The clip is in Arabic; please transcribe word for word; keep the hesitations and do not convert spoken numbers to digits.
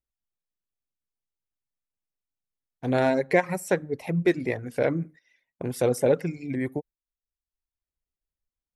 انا كده حاسك بتحب ال- يعني فاهم، المسلسلات اللي بيكون